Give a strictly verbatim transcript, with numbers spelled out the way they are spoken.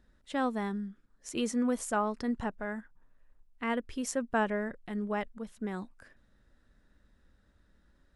Shell them, season with salt and pepper, add a piece of butter and wet with milk.